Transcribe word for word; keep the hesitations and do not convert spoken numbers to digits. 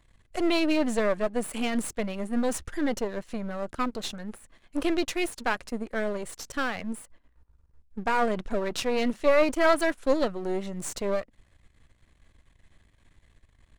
It may be observed that this hand-spinning is the most primitive of female accomplishments, and can be traced back to the earliest times. Ballad poetry and fairy tales are full of allusions to it.